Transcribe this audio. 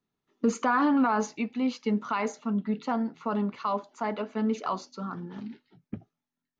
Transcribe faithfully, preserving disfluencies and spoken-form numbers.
Bis dahin war es üblich, den Preis von Gütern vor dem Kauf zeitaufwendig auszuhandeln.